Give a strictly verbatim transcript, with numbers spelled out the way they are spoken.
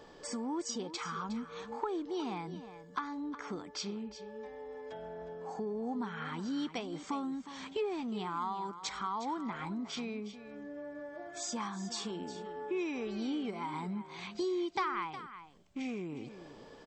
足且长，会面安可知？胡马依北风，月鸟朝南枝。相去日已远，衣带日